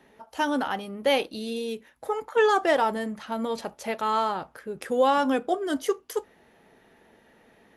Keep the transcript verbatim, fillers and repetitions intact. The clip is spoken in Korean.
바탕은 아닌데 이 콘클라베라는 단어 자체가 그 교황을 뽑는 튜, 투